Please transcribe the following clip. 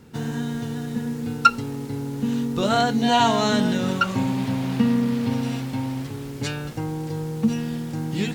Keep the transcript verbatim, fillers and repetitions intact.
But now I know you